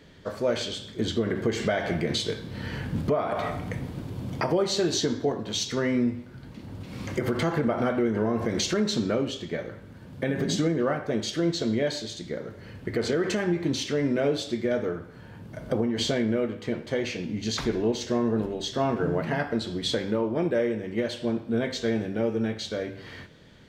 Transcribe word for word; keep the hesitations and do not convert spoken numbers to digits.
Our flesh is, is going to push back against it. But I've always said it's important to string, if we're talking about not doing the wrong thing, string some no's together. And if it's doing the right thing, string some yeses together. Because every time you can string no's together, when you're saying no to temptation, you just get a little stronger and a little stronger. And what happens is we say no one day and then yes one the next day and then no the next day.